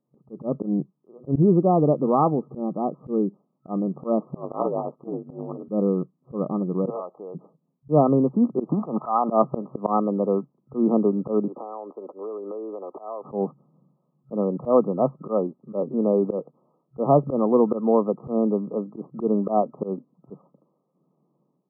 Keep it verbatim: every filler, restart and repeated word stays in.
pick up, and, and he was a guy that at the Rivals camp actually um, impressed a lot of guys, too. You know, one of the better sort of under-the-radar kids. Yeah, I mean, if you, if you can find offensive linemen that are three hundred thirty pounds and can really move and are powerful and are intelligent, that's great. But, you know, that there has been a little bit more of a trend of, of just getting back to just